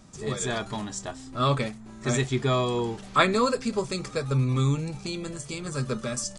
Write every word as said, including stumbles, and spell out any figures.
It's uh, bonus stuff. Oh, okay. Because right. if you go... I know that people think that the moon theme in this game is like the best